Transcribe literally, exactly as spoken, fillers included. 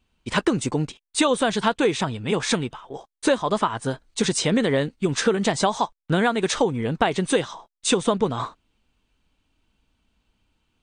比他更具功底。就算是他对上也没有胜利把握。最好的法子就是前面的人用车轮战消耗，能让那个臭女人败阵最好。就算不能，